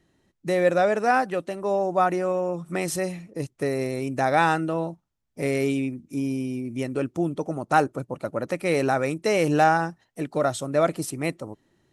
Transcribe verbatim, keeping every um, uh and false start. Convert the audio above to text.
De verdad, verdad, yo tengo varios meses este, indagando eh, y, y viendo el punto como tal, pues porque acuérdate que la veinte es la, el corazón de Barquisimeto.